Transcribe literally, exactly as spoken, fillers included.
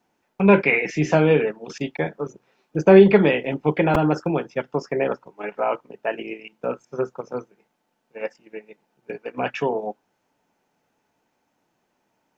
Uno que sí sabe de música. O sea, está bien que me enfoque nada más como en ciertos géneros, como el rock, metal y, y todas esas cosas de, de así, de, de, de macho